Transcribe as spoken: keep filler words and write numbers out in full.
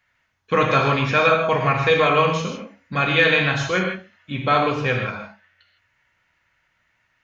Protagonizada por Marcelo Alonso, María Elena Suez y Pablo Cerda.